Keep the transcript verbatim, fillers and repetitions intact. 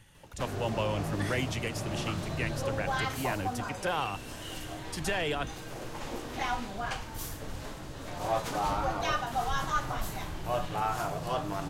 Off one by one from Rage Against the Machine to Gangster Rap to piano to guitar. Today I...